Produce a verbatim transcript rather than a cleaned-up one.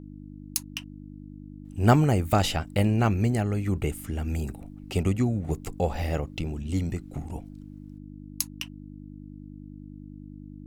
Nam Naivasha en nam minyalo yude flamingo, kendo jowuoth ohero timo limbe kuro.